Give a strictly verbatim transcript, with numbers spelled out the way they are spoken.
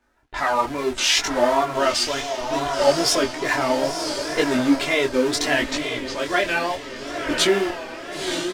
power move, strong wrestling, almost like how in the U K those tag teams, like right now, the two